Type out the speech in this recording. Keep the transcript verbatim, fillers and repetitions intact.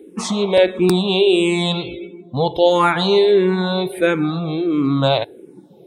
مكين مطاع ثم